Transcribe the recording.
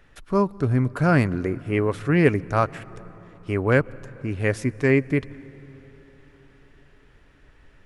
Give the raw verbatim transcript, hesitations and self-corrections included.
spoke to him kindly. He was really touched. He wept, he hesitated.